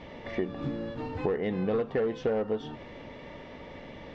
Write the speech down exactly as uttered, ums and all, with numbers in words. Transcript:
were in military service